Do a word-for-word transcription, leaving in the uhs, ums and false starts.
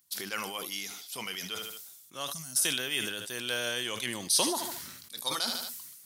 spiller nå i sommervinduet. Da kan jeg stille videre til Joakim Jonsson da. Det kommer det.